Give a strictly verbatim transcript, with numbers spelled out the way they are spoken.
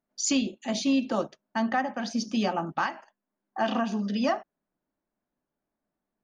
Si, així i tot, encara persistia l'empat, es resoldria?